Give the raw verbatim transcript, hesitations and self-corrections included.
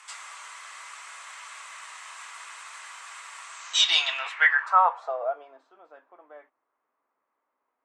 eating in those bigger tubs, so I mean, as soon as I put them back